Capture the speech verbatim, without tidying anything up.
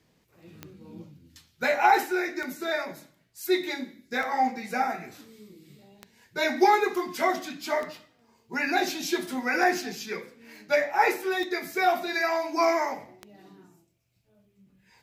They isolate themselves, seeking their own desires. They wander from church to church, relationship to relationship. They isolate themselves in their own world.